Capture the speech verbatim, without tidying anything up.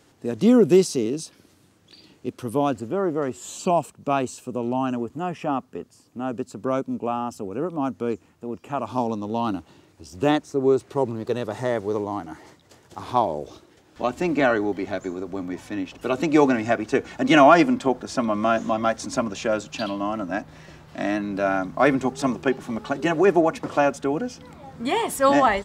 The idea of this is it provides a very, very soft base for the liner with no sharp bits, no bits of broken glass or whatever it might be that would cut a hole in the liner. Because that's the worst problem you can ever have with a liner, a hole. Well, I think Gary will be happy with it when we're finished, but I think you're going to be happy too. And you know, I even talked to some of my, my mates in some of the shows at Channel nine and that, and um, I even talked to some of the people from McLeod. Do you ever watch McLeod's Daughters? Yes, always.